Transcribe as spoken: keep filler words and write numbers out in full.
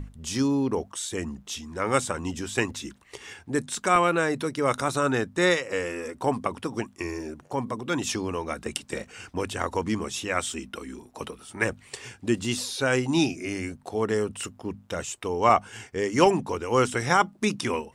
じゅうろくセンチ、長さにじゅっセンチで、使わないときは重ねて、えー、コンパクト、えー、コンパクトに収納ができて持ち運びもしやすいということですね。で実際に、えー、これを作った人は、えー、よんこでおよそひゃっぴきを